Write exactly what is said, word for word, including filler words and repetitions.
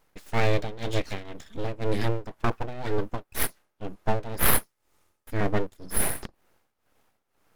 Freed and educated, leaving him the property and the books of Bodis Fiorentis.